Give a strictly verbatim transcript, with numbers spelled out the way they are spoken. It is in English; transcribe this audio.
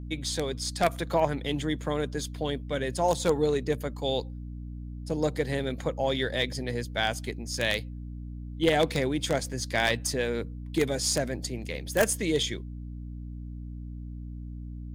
so it's tough to call him injury prone at this point, but it's also really difficult to look at him and put all your eggs into his basket and say, yeah, okay, we trust this guy to give us seventeen games. That's the issue.